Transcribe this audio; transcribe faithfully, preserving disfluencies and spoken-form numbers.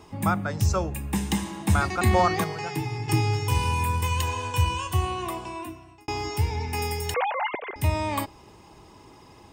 Bát đánh sâu màng carbon nha mọi người.